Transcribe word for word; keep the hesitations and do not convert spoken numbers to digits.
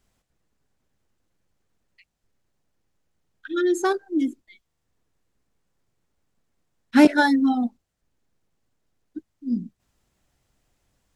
ああ、そうなんです。はいはいはい。うん。